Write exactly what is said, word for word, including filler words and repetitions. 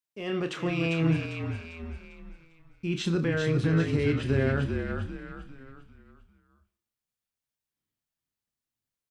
in between, in between each of the bearings in the cage there.